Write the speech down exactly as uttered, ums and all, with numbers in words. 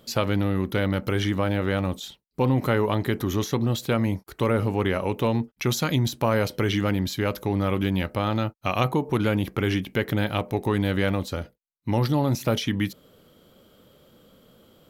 sa venujú téme prežívania Vianoc. Ponúkajú anketu s osobnostiami, ktoré hovoria o tom, čo sa im spája s prežívaním sviatkov narodenia Pána a ako podľa nich prežiť pekné a pokojné Vianoce. Možno len stačí byť